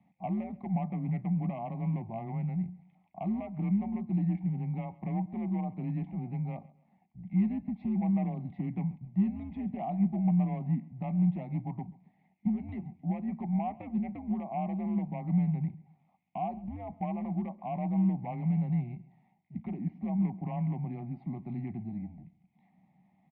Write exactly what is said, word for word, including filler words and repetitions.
అల్లా యొక్క మాట వినటం కూడా ఆరాధనలో భాగమేనని అల్లా గ్రంథంలో తెలియజేసిన విధంగా, ప్రవక్తల ద్వారా తెలియజేసిన విధంగా ఏదైతే చేయమన్నారో అది చేయటం, దేని నుంచి అయితే ఆగిపోమన్నారో అది దాని నుంచి ఆగిపోవటం, ఇవన్నీ వారి యొక్క మాట వినటం కూడా ఆరాధనలో భాగమేనని, ఆజ్ఞా పాలన కూడా ఆరాధనలో భాగమేనని ఇక్కడ ఇస్లాంలో, ఖురాన్లో మరియు హదీసుల్లో తెలియజేయడం జరిగింది.